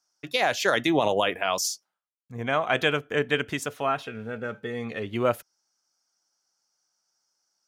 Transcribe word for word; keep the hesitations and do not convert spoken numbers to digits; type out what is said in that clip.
Like, yeah, sure, I do want a lighthouse. You know, I did a I did a piece of Flash and it ended up being a U F O.